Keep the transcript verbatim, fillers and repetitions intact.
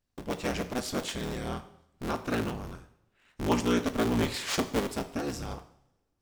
potiaže presvedčenia natrénované. Možno je to pre mnohých šokujúca téza,